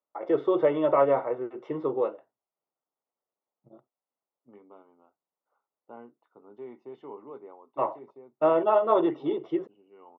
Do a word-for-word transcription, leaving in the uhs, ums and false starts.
啊，就说出来应该大家还是听说过的。嗯，明白明白。但是可能这些是我弱点，我对这些。呃，那那我就提提。是这种